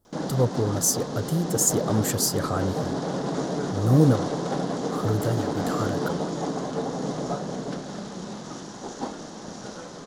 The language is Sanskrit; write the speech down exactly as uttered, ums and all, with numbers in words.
महत्त्वपूर्णस्य अतीतस्य अंशस्य हानिः नूनं हृदयविदारकम्।